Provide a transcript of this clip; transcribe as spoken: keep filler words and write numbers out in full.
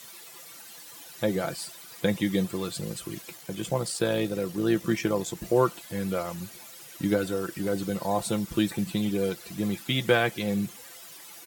Hey guys, thank you again for listening this week. I just want to say that I really appreciate all the support, and um, you guys are you guys have been awesome. Please continue to, to give me feedback, and